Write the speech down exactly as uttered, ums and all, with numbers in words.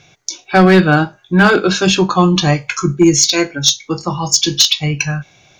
However, no official contact could be established with the hostage-taker.